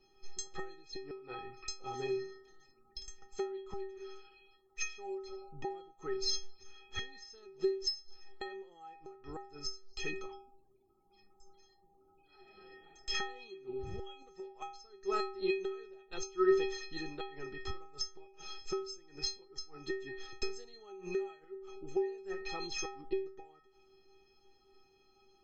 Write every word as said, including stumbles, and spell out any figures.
I pray this in your name. Amen. Very quick, short Bible quiz. Who said this? Am I my brother's keeper? Cain. Wonderful. I'm so glad that you know that. That's terrific. You didn't know you're going to be put on the spot first thing in this talk this morning, did you? Does anyone know where that comes from in the Bible?